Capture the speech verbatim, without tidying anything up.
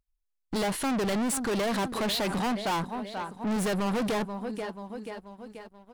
La fin de l'année scolaire approche à grands pas. Nous avons regardé